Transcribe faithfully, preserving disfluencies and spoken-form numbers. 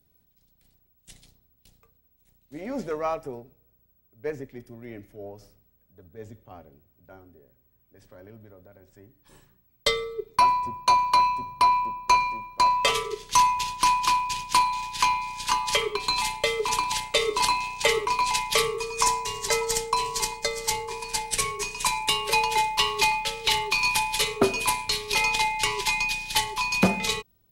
We use the rattle basically to reinforce the basic pattern down there. Let's try a little bit of that and see.